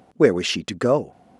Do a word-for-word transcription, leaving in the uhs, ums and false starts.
Where was she to go?